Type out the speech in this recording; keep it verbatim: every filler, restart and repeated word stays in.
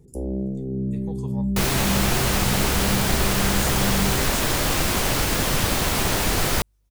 Et contre-vent.